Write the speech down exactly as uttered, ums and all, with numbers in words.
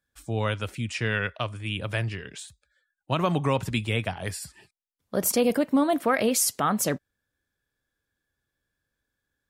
for the future of the Avengers. One of them will grow up to be gay guys. Let's take a quick moment for a sponsor.